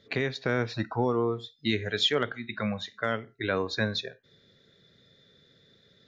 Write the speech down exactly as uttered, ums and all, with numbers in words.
orquestas y coros y ejerció la crítica musical y la docencia.